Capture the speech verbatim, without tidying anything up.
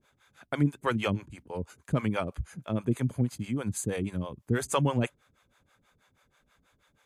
I mean, for the young people coming up, um, they can point to you and say, you know, there's someone like